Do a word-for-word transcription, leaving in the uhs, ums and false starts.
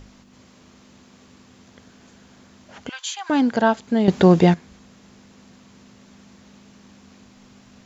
включи майнкрафт на ютубе